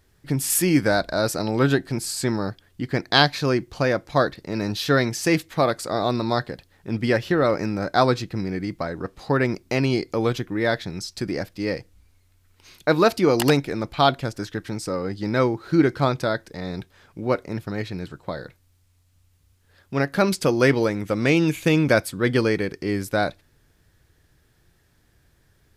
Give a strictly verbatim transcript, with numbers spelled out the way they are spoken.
You can see that as an allergic consumer, you can actually play a part in ensuring safe products are on the market and be a hero in the allergy community by reporting any allergic reactions to the F D A. I've left you a link in the podcast description so you know who to contact and what information is required. When it comes to labeling, the main thing that's regulated is that